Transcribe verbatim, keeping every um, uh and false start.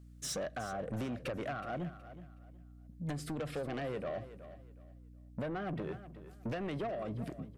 är vilka vi är. Den stora frågan är idag, vem är du? Vem är jag?